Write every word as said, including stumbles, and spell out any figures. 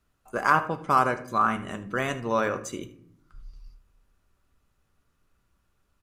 The Apple product line and brand loyalty.